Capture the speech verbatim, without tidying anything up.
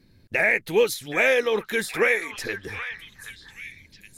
That was well orchestrated.